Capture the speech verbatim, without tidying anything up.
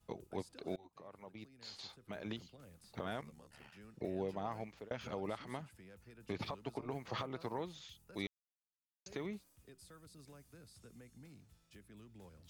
و- وقرنبيط مقلي، تمام، ومعاهم فراخ او لحمه، بيتحطوا كلهم في حله الرز ويستوي.